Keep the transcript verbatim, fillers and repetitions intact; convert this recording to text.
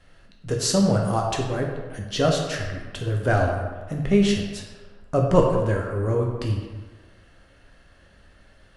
that someone ought to write a just tribute to their valor and patience, a book of their heroic deed.